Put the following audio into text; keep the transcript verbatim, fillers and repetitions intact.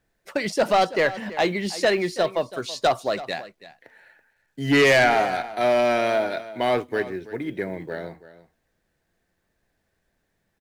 Put yourself out there. Uh, you're just setting yourself up for stuff like that. Yeah. Uh, Miles Bridges, what are you doing, bro?